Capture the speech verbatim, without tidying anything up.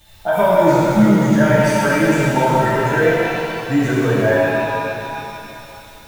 I found these huge giant springs in the lower tributary. These are really bad.